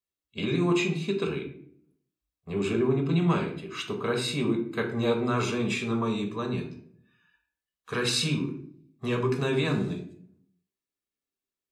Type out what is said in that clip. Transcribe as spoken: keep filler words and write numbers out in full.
Или очень хитры? Неужели вы не понимаете, что красивы, как ни одна женщина моей планеты? Красивы, необыкновенны.